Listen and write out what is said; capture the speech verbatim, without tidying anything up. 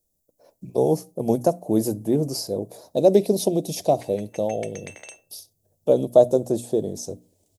Nossa, é muita coisa, Deus do céu. Ainda bem que eu não sou muito de café, então pra- não faz tanta diferença.